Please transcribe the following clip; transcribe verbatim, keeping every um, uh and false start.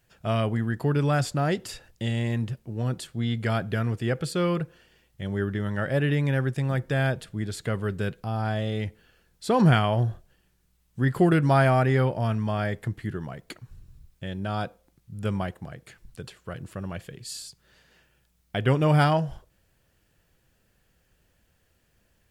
Uh, we recorded last night, and once we got done with the episode and we were doing our editing and everything like that, we discovered that I somehow recorded my audio on my computer mic and not the mic mic that's right in front of my face. I don't know how.